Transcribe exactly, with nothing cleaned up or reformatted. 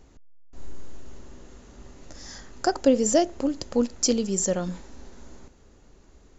как привязать пульт пульт телевизора